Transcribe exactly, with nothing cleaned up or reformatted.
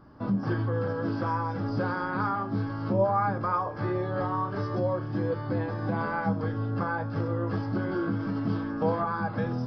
Supersonic sound. Boy, I'm out here on this warship and I wish my tour was through, for I miss